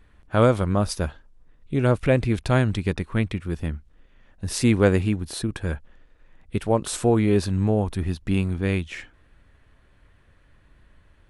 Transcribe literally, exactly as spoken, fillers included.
However, master, you'll have plenty of time to get acquainted with him, and see whether he would suit her. It wants four years and more to his being of age.